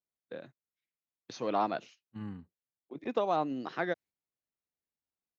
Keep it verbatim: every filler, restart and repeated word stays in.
في سوق العمل، إمم. ودي طبعًا حاجة